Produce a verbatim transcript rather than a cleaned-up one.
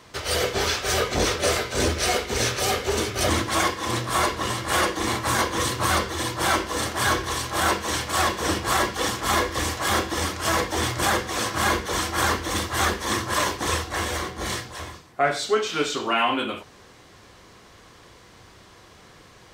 I've switched this around in the